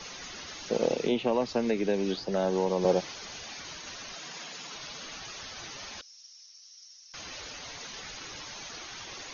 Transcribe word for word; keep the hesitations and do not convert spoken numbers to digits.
Ee, İnşallah sen de gidebilirsin abi oralara.